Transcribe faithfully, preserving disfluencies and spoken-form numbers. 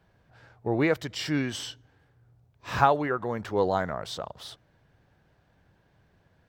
where we have to choose how we are going to align ourselves.